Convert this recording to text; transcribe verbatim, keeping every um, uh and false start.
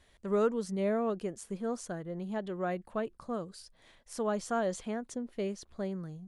The road was narrow against the hillside, and he had to ride quite close, so I saw his handsome face plainly.